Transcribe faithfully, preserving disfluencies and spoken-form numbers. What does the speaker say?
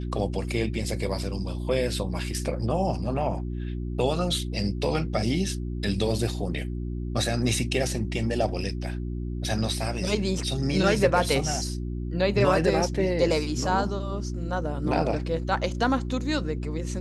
como por qué él piensa que va a ser un buen juez o magistrado. No, no, no. Todos en todo el país el dos de junio. O sea, ni siquiera se entiende la boleta. O sea, no sabes. No hay, dis- Son miles no hay de debates. Personas. No hay debates, no hay debates televisados, no, nada. No, nada. Porque está, está más turbio de que hubiesen